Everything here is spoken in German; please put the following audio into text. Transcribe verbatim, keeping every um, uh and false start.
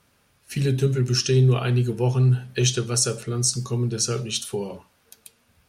Viele Tümpel bestehen nur einige Wochen, echte Wasserpflanzen kommen deshalb nicht vor.